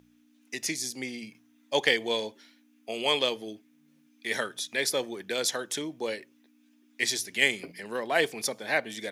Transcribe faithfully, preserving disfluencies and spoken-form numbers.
it teaches me, okay, well, on one level, it hurts. Next level, it does hurt too, but it's just a game. In real life, when something happens, you got